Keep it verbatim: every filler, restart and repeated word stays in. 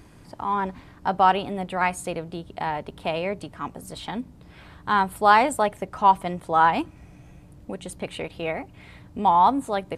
on a body in the dry state of de uh, decay or decomposition. Uh, flies like the coffin fly, which is pictured here. Moths like the